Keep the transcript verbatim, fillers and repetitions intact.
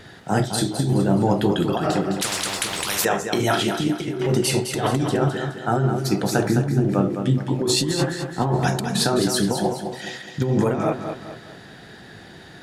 hein, qui se couvre d'un manteau de gras qui ont réserve énergétique et protection thermique. Hein, hein, c'est pour ça que nous, on va vite grossir, hein, on va tout ça, mais souvent. Donc voilà.